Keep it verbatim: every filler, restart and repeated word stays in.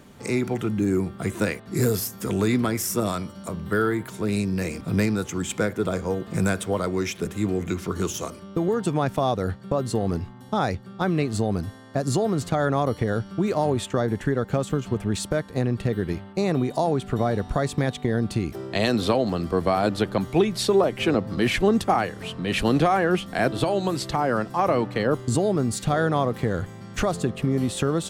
able to do, I think, is to leave my son a very clean name, a name that's respected, I hope, and that's what I wish that he will do for his son. The words of my father, Bud Zolman. Hi, I'm Nate Zolman. At Zolman's Tire and Auto Care, we always strive to treat our customers with respect and integrity, and we always provide a price match guarantee. And Zolman provides a complete selection of Michelin tires. Michelin tires at Zolman's Tire and Auto Care. Zolman's Tire and Auto Care. Trusted community service